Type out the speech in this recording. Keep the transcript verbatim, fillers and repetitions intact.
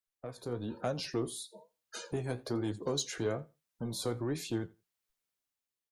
After the Anschluss, he had to leave Austria and sought refuge.